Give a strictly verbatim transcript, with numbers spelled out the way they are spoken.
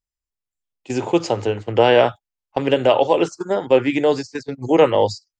Diese Kurzhanteln. Von daher haben wir dann da auch alles drin, weil wie genau sieht es jetzt mit dem Rudern aus?